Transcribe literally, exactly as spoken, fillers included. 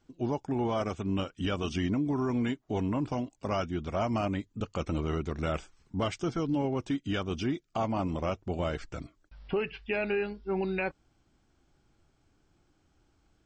uzaklığı barasında ýazyjynyň gurrunny ondan soň radio dramany dikkatyňize ödürler. Başta söz nowaty ýazyjy Aman Murat Bugaýewden. Toy tutýanyň öňünde